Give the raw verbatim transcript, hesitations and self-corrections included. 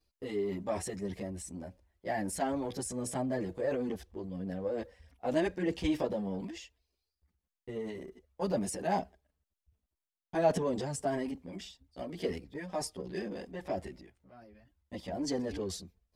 e, bahsedilir kendisinden. Yani sahanın ortasına sandalye koyar, öyle futbolunu oynar. Adam hep böyle keyif adamı olmuş. E, o da mesela hayatı boyunca hastaneye gitmemiş. Sonra bir kere gidiyor, hasta oluyor ve vefat ediyor. Vay be. Mekanı cennet olsun.